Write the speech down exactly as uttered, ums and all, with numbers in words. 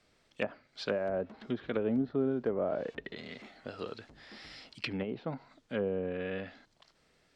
Ja, så jeg husker det rimelig tydeligt. Det var, øh, hvad hedder det, i gymnasiet. Øh,